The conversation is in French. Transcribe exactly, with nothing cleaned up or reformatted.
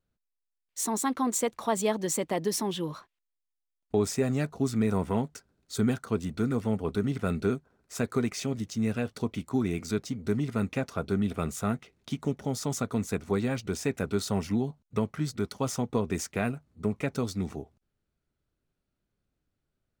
cent cinquante-sept croisières de sept à deux cents jours. Oceania Cruise met en vente, ce mercredi deux novembre deux mille vingt-deux, sa collection d'itinéraires tropicaux et exotiques deux mille vingt-quatre à deux mille vingt-cinq, qui comprend cent cinquante-sept voyages de sept à deux cents jours, dans plus de trois cents ports d'escale, dont quatorze nouveaux.